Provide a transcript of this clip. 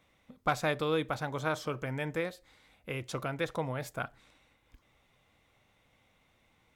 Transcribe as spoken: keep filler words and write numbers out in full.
pasa de todo y pasan cosas sorprendentes, eh, chocantes como esta.